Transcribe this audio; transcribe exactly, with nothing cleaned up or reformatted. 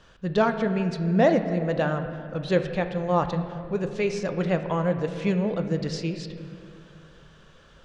The doctor means medically, madame, observed Captain Lawton, with a face that would have honored the funeral of the deceased.